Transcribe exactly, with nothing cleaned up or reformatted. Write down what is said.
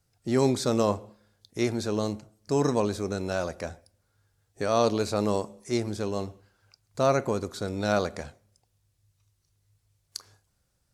Jung sanoo, ihmisellä on turvallisuuden nälkä. Ja Adler sanoo, ihmisellä on tarkoituksen nälkä.